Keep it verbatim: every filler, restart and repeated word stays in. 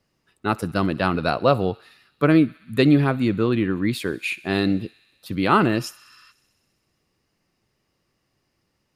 Not to dumb it down to that level, but I mean, then you have the ability to research. And to be honest,